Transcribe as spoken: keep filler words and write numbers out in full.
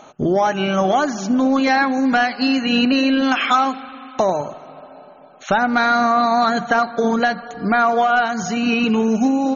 والوزن يومئذ الحق فمن ثقلت موازينه